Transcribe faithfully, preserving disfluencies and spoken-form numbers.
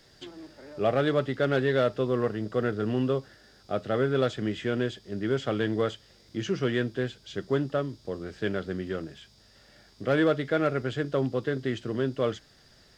La Radio Vaticana llega a todos los rincones del mundo a través de las emisiones en diversas lenguas y sus oyentes se cuentan por decenas de millones. Radio Vaticana representa un potente instrumento al